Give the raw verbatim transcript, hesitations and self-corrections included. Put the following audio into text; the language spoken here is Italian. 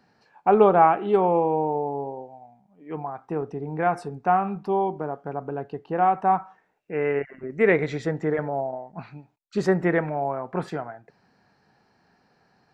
Allora, io, io Matteo ti ringrazio intanto per, la per la bella chiacchierata e direi che ci sentiremo, ci sentiremo prossimamente.